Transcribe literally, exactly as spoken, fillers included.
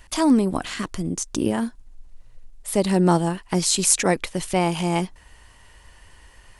"Tell me what happened, dear," said her mother as she stroked the fair hair.